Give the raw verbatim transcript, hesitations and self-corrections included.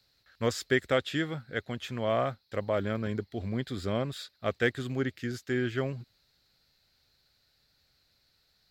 Nossa expectativa é continuar trabalhando ainda por muitos anos, até que os muriquis estejam